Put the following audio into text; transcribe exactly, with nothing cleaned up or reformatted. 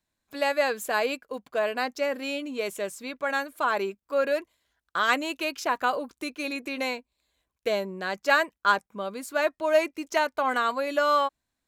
आपल्या वेवसायीक उपकरणाचें रीण येसस्वीपणान फारीक करून आनीक एक शाखा उक्ती केली तिणे. तेन्नाच्यान आत्मविस्वास पळय तिच्या तोंडावयलो.